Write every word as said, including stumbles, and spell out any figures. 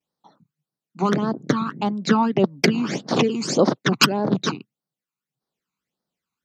Volata enjoyed a brief phase of popularity.